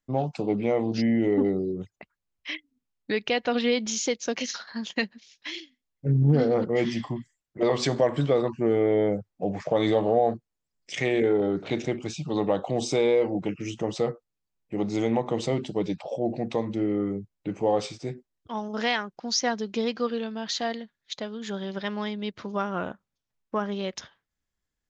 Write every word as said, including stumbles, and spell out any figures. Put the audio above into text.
Non, t'aurais bien voulu. euh, Le quatorze juillet mille sept cent quatre-vingt-neuf. Ouais, du coup. Par exemple, si on parle plus, par exemple, euh, bon, je prends un exemple vraiment très, euh, très, très précis, par exemple un concert ou quelque chose comme ça. Il y aurait des événements comme ça où tu aurais été trop contente de, de pouvoir assister. En vrai, un concert de Grégory Le Marchal, je t'avoue que j'aurais vraiment aimé pouvoir, euh, pouvoir y être.